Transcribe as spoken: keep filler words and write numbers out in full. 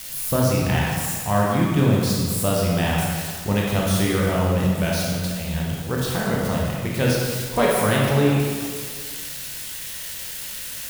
Fuzzy math. Are you doing some fuzzy math when it comes to your own investment and retirement planning? Because quite frankly,